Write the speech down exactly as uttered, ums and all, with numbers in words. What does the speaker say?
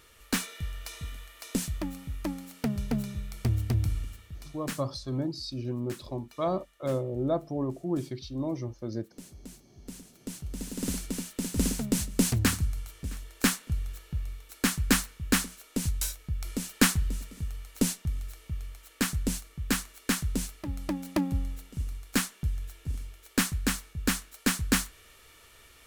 Fois par semaine, si je ne me trompe pas. Euh, là, pour le coup, effectivement, j'en faisais.